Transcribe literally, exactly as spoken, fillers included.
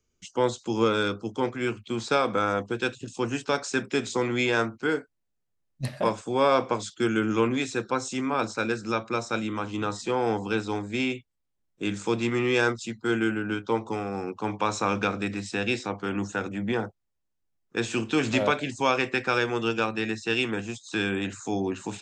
Je pense pour, euh, pour conclure tout ça, ben, peut-être qu'il faut juste accepter de s'ennuyer un peu parfois parce que le- l'ennui, c'est pas si mal. Ça laisse de la place à l'imagination, aux vraies envies. Et il faut diminuer un petit peu le, le, le temps qu'on qu'on passe à regarder des séries. Ça peut nous faire du bien. Et surtout, je dis Ouais. pas qu'il faut arrêter carrément de regarder les séries, mais juste, euh, il faut, il faut